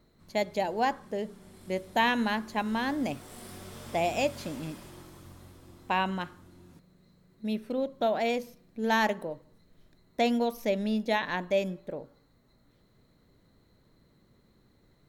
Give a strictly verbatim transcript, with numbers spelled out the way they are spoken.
chayawatü betama chamane te'echi pama. Mi fruto es largo, tengo semilla adentro.